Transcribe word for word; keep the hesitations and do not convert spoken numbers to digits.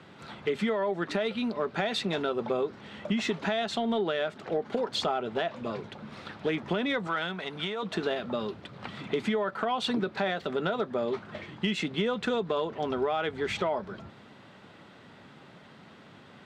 If you are overtaking or passing another boat, you should pass on the left or port side of that boat. Leave plenty of room and yield to that boat. If you are crossing the path of another boat, you should yield to a boat on the right of your starboard.